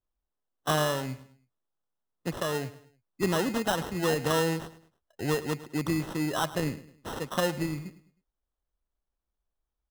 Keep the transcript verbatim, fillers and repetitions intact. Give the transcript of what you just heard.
Um, and so, you know, we just got to see where it goes with, with, with D C. I think Jacoby